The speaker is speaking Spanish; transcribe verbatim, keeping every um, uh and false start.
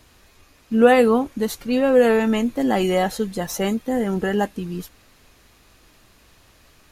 Luego, describe brevemente la idea subyacente de un relativismo.